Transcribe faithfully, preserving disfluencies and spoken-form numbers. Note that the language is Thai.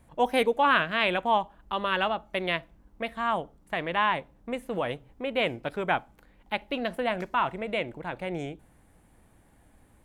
โอเคกูก็หาให้แล้วพอเอามาแล้วแบบเป็นไงไม่เข้าใส่ไม่ได้ไม่สวยไม่เด่นแต่คือแบบ acting นักแสดงหรือเปล่าที่ไม่เด่นกูถามแค่นี้